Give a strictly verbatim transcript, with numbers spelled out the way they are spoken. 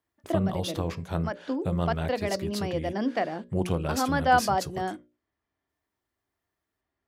von austauschen kann, wenn man merkt, jetzt geht so die Motorleistung ein bisschen zurück.